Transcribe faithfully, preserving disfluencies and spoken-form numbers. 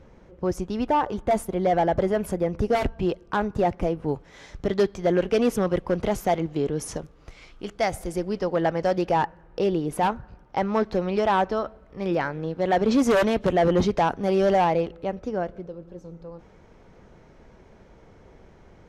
Positività, il test rileva la presenza di anticorpi anti-H I V prodotti dall'organismo per contrastare il virus. Il test, eseguito con la metodica ELISA, è molto migliorato negli anni per la precisione e per la velocità nel rivelare gli anticorpi dopo il presunto contatto.